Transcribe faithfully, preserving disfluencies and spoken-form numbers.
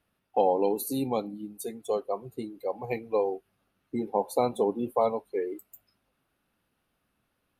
何老師問現正在錦田錦興路勸學生早啲返屋企